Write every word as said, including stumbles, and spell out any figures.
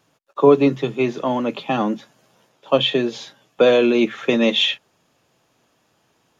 According to his own account, Tosh's barely finish.